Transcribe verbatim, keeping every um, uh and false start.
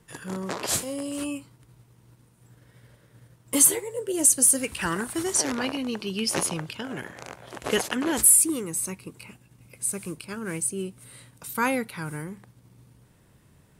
Okay. Is there going to be a specific counter for this, or am I going to need to use the same counter? Because I'm not seeing a second, a second counter. I see a fryer counter.